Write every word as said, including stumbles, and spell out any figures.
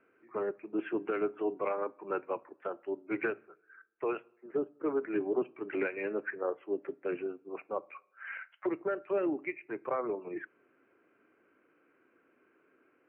да се отделят за отбрана поне два процента от бюджета. Тоест за справедливо разпределение на финансовата тежест в НАТО. Според мен това е логично и правилно искане.